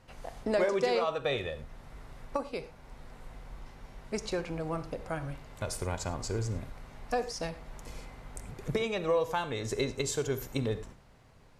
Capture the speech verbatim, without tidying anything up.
No, Where today, would you rather be then? Oh, here. With children in Wanstead Primary. That's the right answer, isn't it? Hope so. Being in the royal family is, is, is sort of, you know,